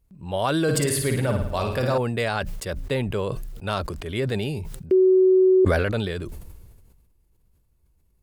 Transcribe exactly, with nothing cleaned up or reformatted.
మాల్లో చేసిపెట్టిన బంకగా ఉండే ఆ చెత్తేంటో నాకు తెలియదని వెళ్ళడం లేదు.